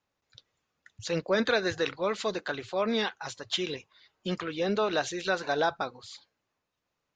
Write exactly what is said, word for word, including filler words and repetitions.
Se encuentra desde el Golfo de California hasta Chile, incluyendo las Islas Galápagos.